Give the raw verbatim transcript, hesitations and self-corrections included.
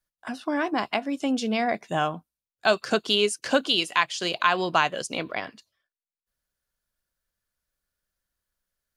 That's where I'm at. Everything generic, though. Oh, cookies. Cookies, actually, I will buy those name brand.